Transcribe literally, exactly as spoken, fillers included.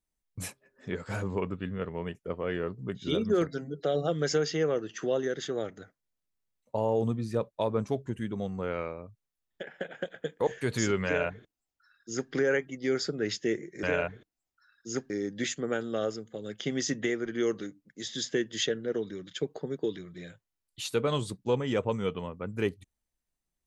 Yok abi, onu bilmiyorum. Onu ilk defa gördüm de Şeyi güzelmiş. gördün mü? Talha mesela şey vardı. Çuval yarışı vardı. Aa, onu biz yap. Aa, ben çok kötüydüm onunla ya. Çok kötüydüm ya. Zıplayarak, zıplayarak gidiyorsun da işte He. zıp, e, düşmemen lazım falan. Kimisi devriliyordu. Üst üste düşenler oluyordu. Çok komik oluyordu ya. İşte ben o zıplamayı yapamıyordum abi. Ben direkt